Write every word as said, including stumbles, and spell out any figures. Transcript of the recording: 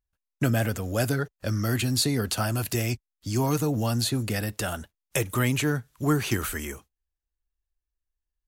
No matter the weather, emergency, or time of day, you're the ones who get it done. At Grainger, we're here for you.